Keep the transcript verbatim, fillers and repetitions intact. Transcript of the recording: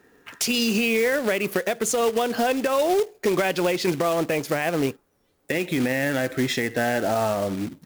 T here, ready for episode one hundred. Congratulations, bro, and thanks for having me. Thank you, man. I appreciate that. Um,